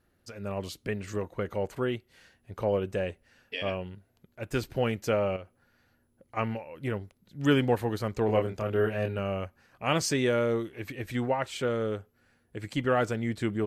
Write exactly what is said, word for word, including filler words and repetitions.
and then I'll just binge real quick all three and call it a day. Yeah. Um, at this point, uh, I'm you know really more focused on Thor: Love and Thunder, and uh, honestly, uh, if if you watch, uh, if you keep your eyes on YouTube, you'll